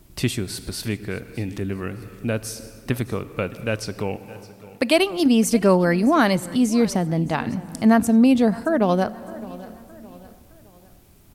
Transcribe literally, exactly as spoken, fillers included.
tissue-specific in delivery. That's difficult, but that's a goal. But getting E Vs to go where you want is easier said than done, and that's a major hurdle that